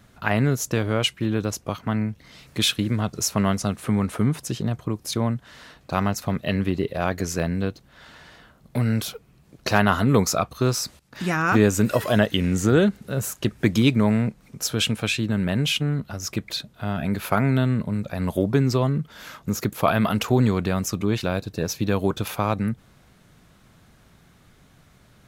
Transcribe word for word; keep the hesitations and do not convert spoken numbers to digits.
Eines der Hörspiele, das Bachmann geschrieben hat, ist von neunzehnhundertfünfundfünfzig in der Produktion, damals vom N W D R gesendet. Und kleiner Handlungsabriss. Ja. Wir sind auf einer Insel. Es gibt Begegnungen zwischen verschiedenen Menschen. Also es gibt äh, einen Gefangenen und einen Robinson. Und es gibt vor allem Antonio, der uns so durchleitet. Der ist wie der rote Faden.